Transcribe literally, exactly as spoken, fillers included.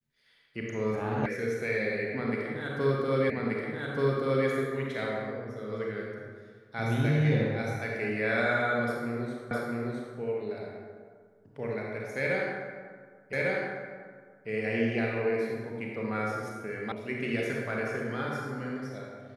Y pues, Ah. este, como de que nada, todo todo todavía estás muy chavo, ¿no? O sea, básicamente. Hasta que Mira. hasta que ya más o menos más o menos por la por la tercera, eh, ahí ya lo ves un poquito más, este, más que ya se parece más o menos a